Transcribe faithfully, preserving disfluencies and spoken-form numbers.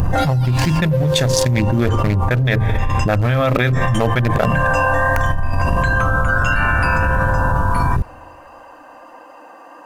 Aunque existen muchas similitudes con Internet, la nueva red no penetrante.